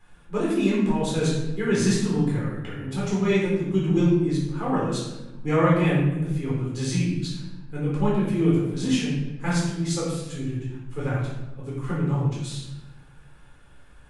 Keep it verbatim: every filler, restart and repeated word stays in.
But if the impulse has irresistible character in such a way that the good will is powerless, we are again in the field of disease, and the point of view of the physician has to be substituted for that of the criminologist.